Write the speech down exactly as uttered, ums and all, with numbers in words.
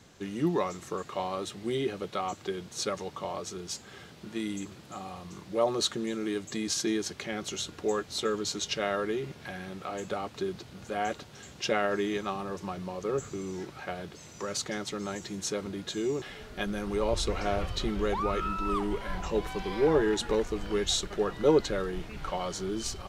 You run for a cause. We have adopted several causes. The um, Wellness Community of D C is a cancer support services charity, and I adopted that charity in honor of my mother, who had breast cancer in nineteen seventy-two. And then we also have Team Red, White, and Blue and Hope for the Warriors, both of which support military causes.